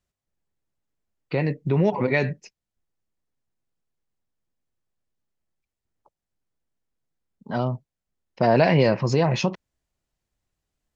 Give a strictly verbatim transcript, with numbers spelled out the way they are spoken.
كانت دموع بجد. اه. فلا هي فظيعه، شاطره.